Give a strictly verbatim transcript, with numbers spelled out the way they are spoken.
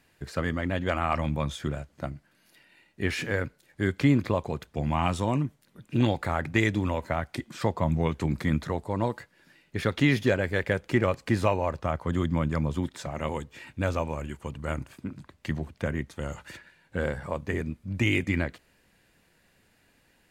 Én meg negyvenháromban születtem. És ő kint lakott Pomázon, unokák, dédunokák, sokan voltunk kint rokonok, és a kisgyerekeket kizavarták, hogy úgy mondjam, az utcára, hogy ne zavarjuk ott bent, ki volt terítve a dédinek.